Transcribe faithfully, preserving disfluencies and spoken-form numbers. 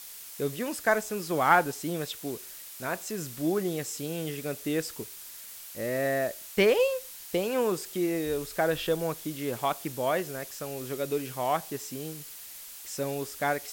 Eu vi uns caras sendo zoados, assim, mas, tipo, nada desses bullying, assim, gigantesco. É, tem, tem os que os caras chamam aqui de rock boys, né? Que são os jogadores de rock, assim. Que são os caras que